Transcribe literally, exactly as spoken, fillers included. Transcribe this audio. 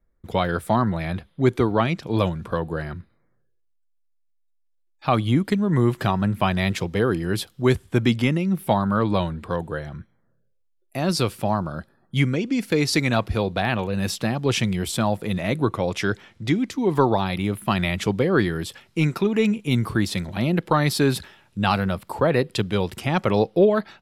Acquire farmland with the right loan program. How you can remove common financial barriers with the Beginning Farmer Loan Program. As a farmer, you may be facing an uphill battle in establishing yourself in agriculture due to a variety of financial barriers, including increasing land prices, not enough credit to build capital, or